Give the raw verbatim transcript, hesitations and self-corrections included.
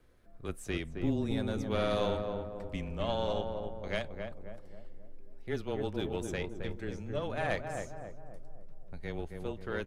Let's say Boolean as well. Could be null. Okay. Okay. Here's what we'll do. We'll say if there's no x, okay, we'll filter it